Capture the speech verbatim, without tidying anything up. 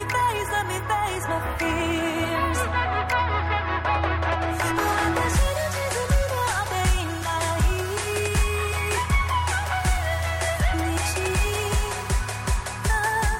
Face, let me face my fears.